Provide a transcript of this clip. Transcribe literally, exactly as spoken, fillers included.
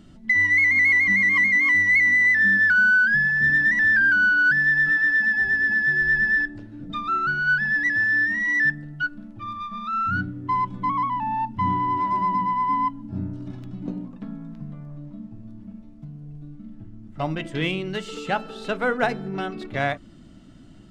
From between the shafts of a ragman's cart